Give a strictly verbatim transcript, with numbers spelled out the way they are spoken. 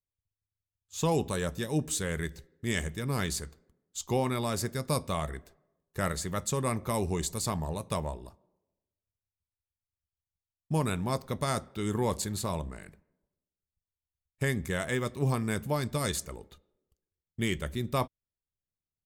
Soutajat ja upseerit, miehet ja naiset, skoonelaiset ja tataarit kärsivät sodan kauhuista samalla tavalla. Monen matka päättyi Ruotsin salmeen. Henkeä eivät uhanneet vain taistelut. Niitäkin tappoi